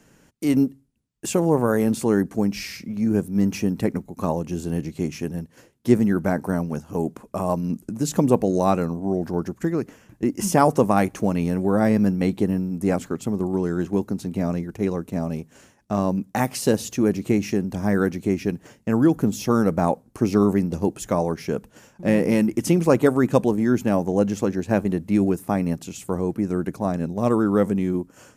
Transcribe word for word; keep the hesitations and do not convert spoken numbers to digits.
In several of our ancillary points, you have mentioned technical colleges and education, and given your background with Hope, um, this comes up a lot in rural Georgia, particularly south of I twenty, and where I am in Macon and the outskirts, some of the rural areas, Wilkinson County or Taylor County. Um, access to education, to higher education, and a real concern about preserving the Hope Scholarship. Mm-hmm. and, and it seems like every couple of years now, the legislature is having to deal with finances for Hope, either a decline in lottery revenue,